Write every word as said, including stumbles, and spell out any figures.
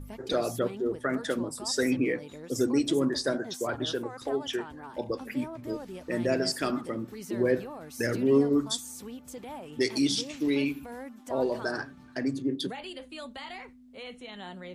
uh, Doctor Frank Thomas was saying here, is the need to understand the tradition, the culture of the people, and that has come from where their roots, the history, all of that. I need to be able to ready to feel better. It's Anna on Radio.